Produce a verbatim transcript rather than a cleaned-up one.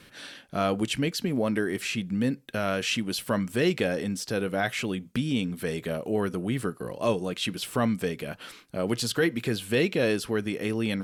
Uh, which makes me wonder if she'd meant uh, she was from Vega instead of actually being Vega or the Weaver Girl. Oh, like she was from Vega, uh, which is great because Vega is where the alien